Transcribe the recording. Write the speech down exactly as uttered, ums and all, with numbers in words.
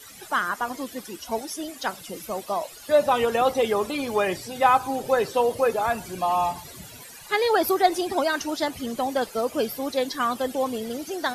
法帮助自己重新掌权收购。院长有了解有立委施压部会收贿的案子吗？韩立委苏震清同样出身屏东的阁揆苏贞昌跟多名民进党